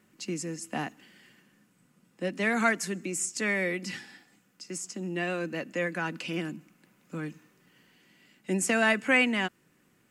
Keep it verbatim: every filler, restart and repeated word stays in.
Jesus, that, that their hearts would be stirred just to know that their God can, Lord. And so I pray now